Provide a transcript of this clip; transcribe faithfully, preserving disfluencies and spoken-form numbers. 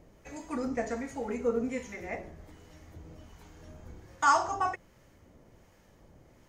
उकडून त्याच्या मी फोडी करून घेतलेल्या आहेत. पाव कपा